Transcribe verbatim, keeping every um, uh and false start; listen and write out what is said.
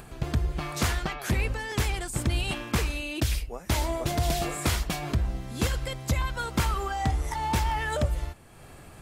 Trying to creep a little sneak peek. What? What? You could travel the world.